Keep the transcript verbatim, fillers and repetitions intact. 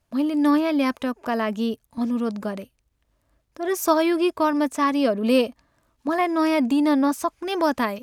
मैले नयाँ ल्यापटपका लागि अनुरोध गरेँ तर सहयोगी कर्मचारीहरूले मलाई नयाँ दिन नसक्ने बताए।